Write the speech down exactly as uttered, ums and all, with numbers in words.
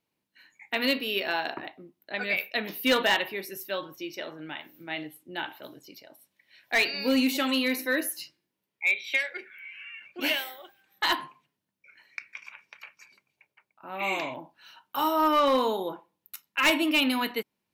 I'm going to be, uh, I'm okay. going to feel bad if yours is filled with details and mine, mine is not filled with details. All right, mm. will you show me yours first? I sure will. Oh. Oh. I think I know what this